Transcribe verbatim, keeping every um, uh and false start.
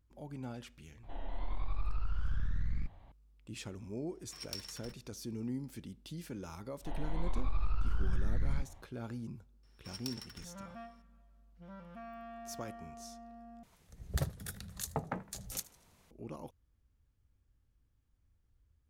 Original spielen. Die Chalumeau ist gleichzeitig das Synonym für die tiefe Lage auf der Klarinette. Die hohe Lage heißt Klarin, Klarinregister. Zweitens. Oder auch